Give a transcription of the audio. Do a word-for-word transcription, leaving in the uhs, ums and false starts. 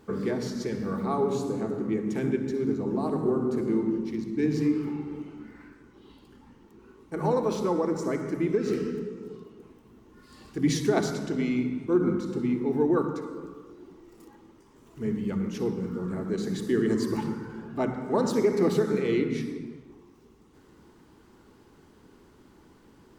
guests in her house. They have to be attended to. There's a lot of work to do. She's busy. And all of us know what it's like to be busy, to be stressed, to be burdened, to be overworked. Maybe young children don't have this experience, but, but once we get to a certain age,